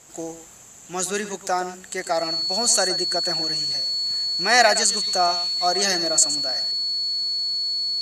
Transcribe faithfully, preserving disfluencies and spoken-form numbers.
को मजदूरी भुगतान के कारण बहुत सारी दिक्कतें हो रही है। मैं राजेश गुप्ता और यह है मेरा समुदाय।